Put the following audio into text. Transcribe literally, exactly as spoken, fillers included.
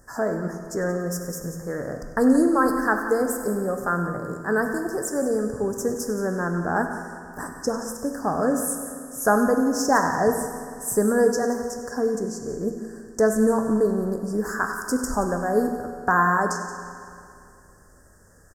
home during this Christmas period. And you might have this in your family. And I think it's really important to remember that just because somebody shares similar genetic code as you does not mean you have to tolerate bad